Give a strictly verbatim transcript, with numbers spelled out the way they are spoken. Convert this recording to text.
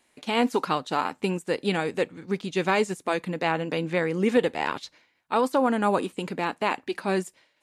cancel culture, things that, you know, that Ricky Gervais has spoken about and been very livid about. I also want to know what you think about that, because